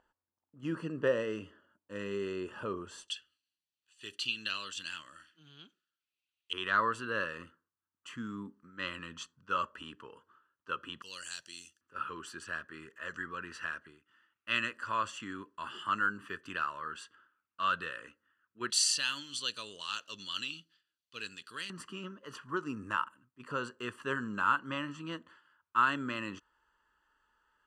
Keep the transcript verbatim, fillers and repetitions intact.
you can pay a host fifteen dollars an hour, mm-hmm. eight hours a day, to manage the people. The people are happy. The host is happy. Everybody's happy. And it costs you one hundred fifty dollars a day, which sounds like a lot of money, but in the grand scheme, it's really not. Because if they're not managing it, I'm managing